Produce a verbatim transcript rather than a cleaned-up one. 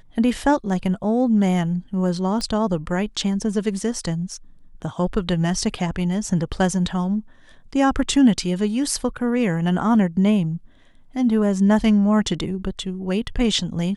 and he felt like an old man who has lost all the bright chances of existence, the hope of domestic happiness and a pleasant home, the opportunity of a useful career and an honored name, and who has nothing more to do but to wait patiently